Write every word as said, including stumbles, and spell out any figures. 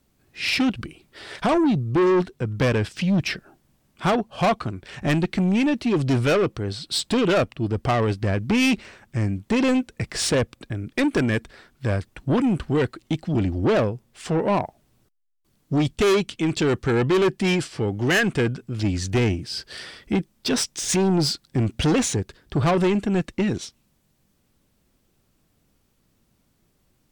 should be, how we build a better future, how Håkon and the community of developers stood up to the powers that be and didn't accept an internet that wouldn't work equally well for all. We take interoperability for granted these days. It just seems implicit to how the internet is.